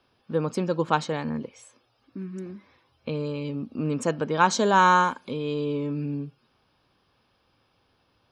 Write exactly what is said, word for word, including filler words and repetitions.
ומוצאים את הגופה של אנליס. Mm-hmm. נמצאת בדירה שלה,